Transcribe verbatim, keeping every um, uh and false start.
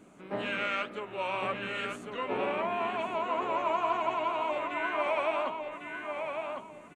Нет вам изгнания.